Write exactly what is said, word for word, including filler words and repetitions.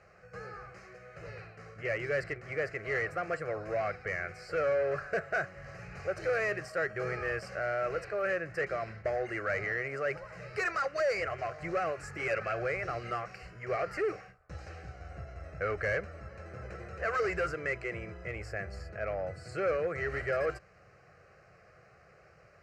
Yeah, you guys can you guys can hear it. It's not much of a rock band, so let's go ahead and start doing this. Uh, let's go ahead and take on Baldy right here, and he's like, "Get in my way, and I'll knock you out. Stay out of my way, and I'll knock you out too." Okay, that really doesn't make any any sense at all. So here we go.